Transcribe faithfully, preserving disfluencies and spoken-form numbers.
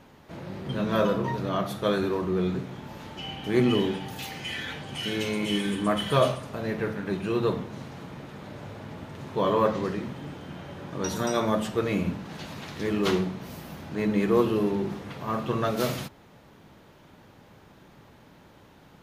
Gangadhar arts college road వెళ్ళి వీళ్ళు ఈ మట్కా అనేటటువంటి జూదంకు అలవాటు పడి వ్యసనంగా మార్చుకొని వీళ్ళు దీన్ని ఈరోజు ఆడుతుండగా